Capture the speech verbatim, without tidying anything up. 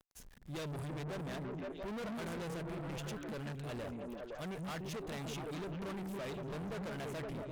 या मोहिमेदरम्यान पुनर्आढाव्यासाठी निश्चित करण्यात आल्या आणि आठशे त्र्याऐंशी इलेक्ट्रॉनिक फाईल बंद करण्यासाठी